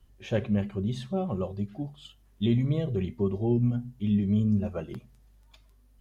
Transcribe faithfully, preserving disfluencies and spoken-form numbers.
Chaque mercredi soir, lors des courses, les lumières de l'hippodrome illuminent la vallée.